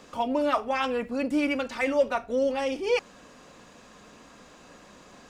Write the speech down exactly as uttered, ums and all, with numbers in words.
ของมึงอะว่างในพื้นที่ที่มันใช้ร่วมกับกูไงเฮีย